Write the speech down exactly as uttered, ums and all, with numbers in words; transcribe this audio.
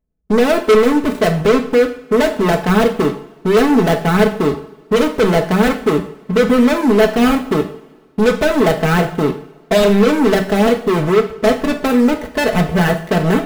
नए पुलिंग शब्दों से लट लकार के, लंग लकार के, मृत लकार के, विधिलिंग लकार के, निपन लकार के और लिंग लकार के रूप पत्र पर लिख कर अभ्यास करना